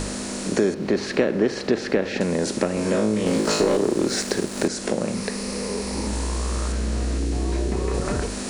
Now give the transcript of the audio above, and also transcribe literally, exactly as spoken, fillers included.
The discuss- this discussion is by no means closed at this point.